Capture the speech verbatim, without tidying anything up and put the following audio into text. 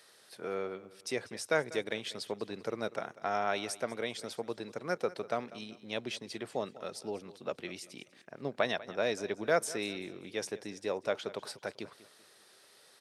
э, в тех местах, где ограничена свобода интернета. А если там ограничена свобода интернета, то там и необычный телефон э, сложно туда привести. Ну, понятно, да, из-за регуляции, если ты сделал так, что только с таких